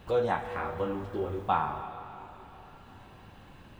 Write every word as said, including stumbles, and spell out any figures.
ก็อยากถามว่ารู้ตัวหรือเปล่า